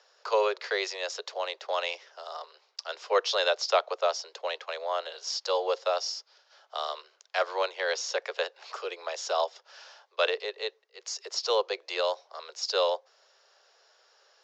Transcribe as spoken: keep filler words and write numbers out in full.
COVID craziness of twenty twenty. Um, unfortunately, that stuck with us in twenty twenty-one and is still with us. Um, everyone here is sick of it, including myself. But it, it, it it's it's still a big deal. Um, it's still